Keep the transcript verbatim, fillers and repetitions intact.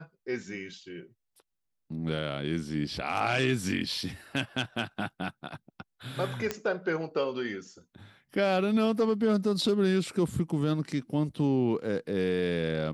Existe. É, existe. Ah, existe. Mas por que você está me perguntando isso? Cara, não, eu estava perguntando sobre isso, porque eu fico vendo que quanto é, é,